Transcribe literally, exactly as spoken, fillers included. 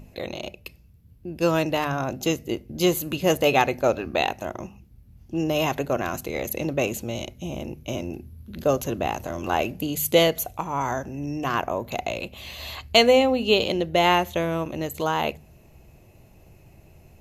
their neck going down just just because they got to go to the bathroom. And they have to go downstairs in the basement and and go to the bathroom. Like, these steps are not okay. And then we get in the bathroom and it's like,